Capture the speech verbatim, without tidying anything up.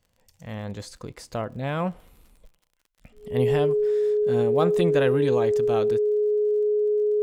and just click start now. And you have uh, one thing that I really liked about the